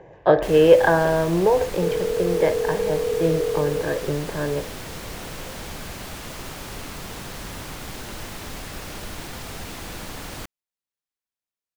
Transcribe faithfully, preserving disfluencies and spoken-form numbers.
Okay, uh, most interesting that I have seen on the internet.